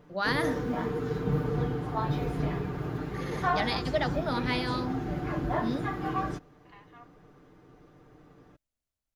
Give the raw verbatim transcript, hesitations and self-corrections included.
Quá. Dạo này em có đọc cuốn nào hay không? Ừ?